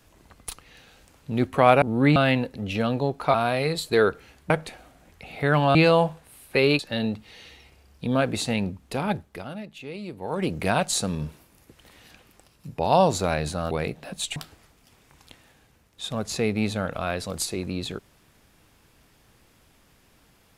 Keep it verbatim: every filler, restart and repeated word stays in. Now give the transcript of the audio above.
New product, Reline Jungle Eyes. They're hairline, real, fake, and you might be saying, doggone it, Jay, you've already got some balls eyes on. Wait, that's true. So let's say these aren't eyes. Let's say these are